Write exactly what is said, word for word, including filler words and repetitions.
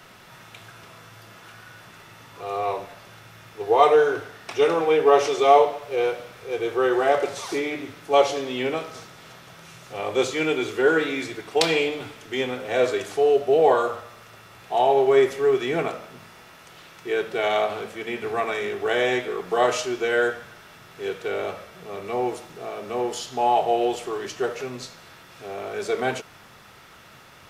Um, the water generally rushes out at, at a very rapid speed, flushing the unit. Uh, this unit is very easy to clean, being it has a full bore all the way through the unit. It, uh, if you need to run a rag or a brush through there, it uh, uh, no, uh, no small holes for restrictions. Uh, as I mentioned,